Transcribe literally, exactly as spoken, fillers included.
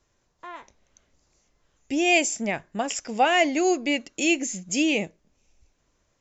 песня москва любит xd